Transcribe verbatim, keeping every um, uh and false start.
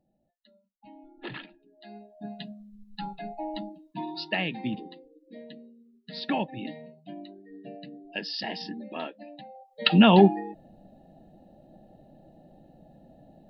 Stag beetle. Scorpion. Assassin bug. No.